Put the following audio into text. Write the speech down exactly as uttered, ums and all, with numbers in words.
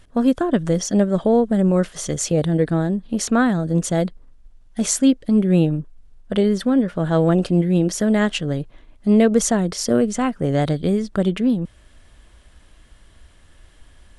While he thought of this and of the whole metamorphosis he had undergone, he smiled and said, "I sleep and dream, but it is wonderful how one can dream so naturally, and know besides so exactly that it is but a dream."